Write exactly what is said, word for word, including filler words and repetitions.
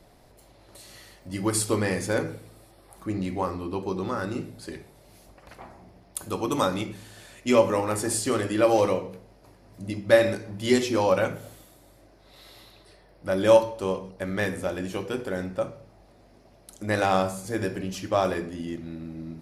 di questo mese, quindi quando? Dopodomani? Sì. Dopodomani io avrò una sessione di lavoro di ben dieci ore, dalle otto e mezza alle diciotto e trenta, nella sede principale di,